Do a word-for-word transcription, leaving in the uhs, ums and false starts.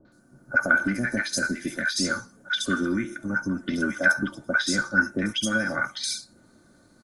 A partir d'aquesta edificació es produí una continuïtat d'ocupació en temps medievals.